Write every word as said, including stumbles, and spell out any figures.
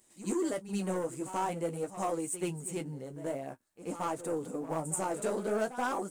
You let me know if you find any of Polly's things hidden in there. If I've told her once, I've told her a thousand.